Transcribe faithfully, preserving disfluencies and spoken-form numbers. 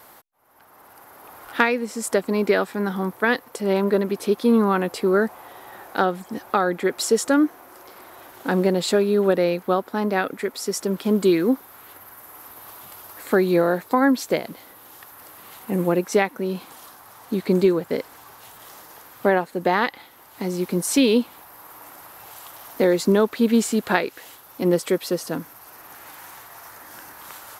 Hi, this is Stephanie Dale from the Home Front. Today I'm going to be taking you on a tour of our drip system. I'm going to show you what a well planned out drip system can do for your farmstead and what exactly you can do with it. Right off the bat, as you can see, there is no P V C pipe in this drip system.